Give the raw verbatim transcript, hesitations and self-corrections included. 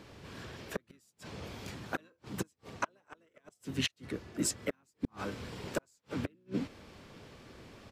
vergisst. Also das aller, allererste Wichtige ist erstmal, dass wenn